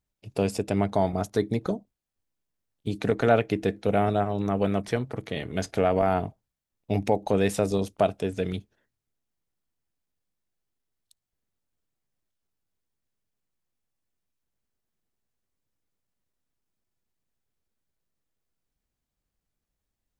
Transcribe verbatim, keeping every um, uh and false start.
y todo este tema como más técnico. Y creo que la arquitectura era una buena opción porque mezclaba un poco de esas dos partes de mí.